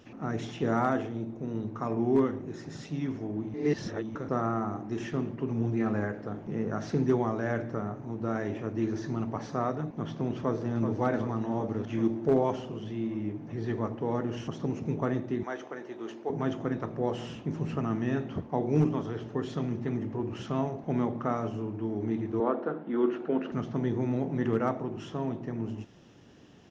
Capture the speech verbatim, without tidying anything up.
A estiagem com calor excessivo, esse aí está deixando todo mundo em alerta. É, acendeu um alerta no D A E já desde a semana passada. Nós estamos fazendo várias manobras de poços e reservatórios. Nós estamos com quarenta, mais, de quarenta e dois, mais de quarenta poços em funcionamento. Alguns nós reforçamos em termos de produção, como é o caso do Meridota, e outros pontos que nós também vamos melhorar a produção em termos de